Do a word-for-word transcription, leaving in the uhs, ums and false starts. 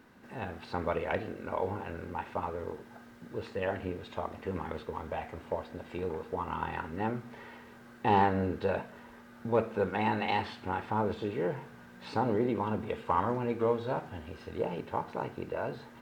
uh, somebody I didn't know, and my father was there, and he was talking to him. I was going back and forth in the field with one eye on them. And uh, what the man asked my father, said, "Your son really want to be a farmer when he grows up?" And he said, "Yeah, he talks like he does."